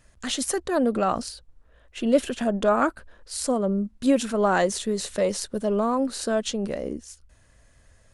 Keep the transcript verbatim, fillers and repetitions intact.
As she set down the glass, she lifted her dark, solemn, beautiful eyes to his face with a long, searching gaze.